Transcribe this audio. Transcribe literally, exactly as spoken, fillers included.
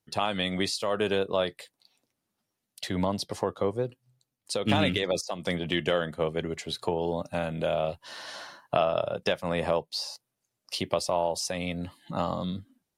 timing. We started it like two months before COVID. So it kind of mm-hmm. gave us something to do during COVID, which was cool. And uh, uh, definitely helps keep us all sane. Um,